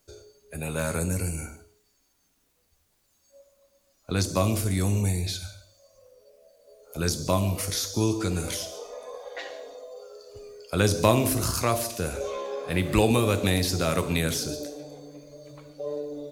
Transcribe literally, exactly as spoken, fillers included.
en hulle herinneringe. Hulle is bang vir jong mense. Hulle is bang vir skoolkinders. Hulle is bang vir grafte en die blomme wat mense daarop neersit.